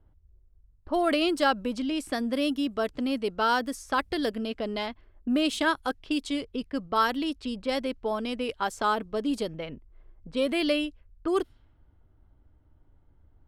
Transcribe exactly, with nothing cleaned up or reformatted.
थ्होड़ें जां बिजली संदरें गी बरतने दे बाद सट्ट लग्गने कन्नै म्हेशां अक्खी च इक बाह्‌रली चीजै दे पौने दे असार बधी जंदे न, जेह्‌दे लेई तुर्त